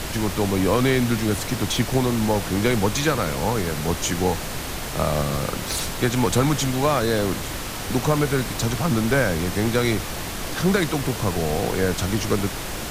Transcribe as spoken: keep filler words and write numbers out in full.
그리고 또 뭐 연예인들 중에 특히 또 지코는 뭐 굉장히 멋지잖아요. 예, 멋지고 아, 뭐 젊은 친구가 예, 녹화하면서 이렇게 자주 봤는데 예, 굉장히 상당히 똑똑하고 예, 자기 주관도